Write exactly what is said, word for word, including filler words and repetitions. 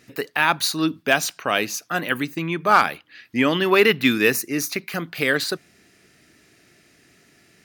Get the absolute best price on everything you buy. The only way to do this is to compare